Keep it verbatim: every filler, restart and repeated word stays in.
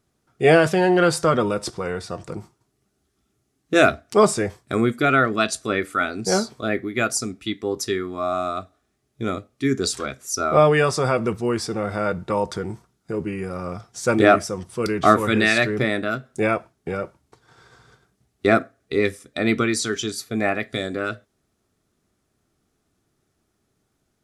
Yeah, I think I'm going to start a Let's Play or something. Yeah. We'll see. And we've got our Let's Play friends. Yeah. Like, we got some people to, uh, you know, do this with. So. Well, we also have the voice in our head, Dalton. He'll be uh, sending yep. me some footage our for his stream. Our Fanatic Panda. Yep, yep. Yep. If anybody searches Fanatic Panda...